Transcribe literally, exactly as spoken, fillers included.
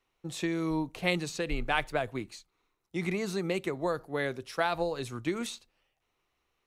to Kansas City in back-to-back weeks. You could easily make it work where the travel is reduced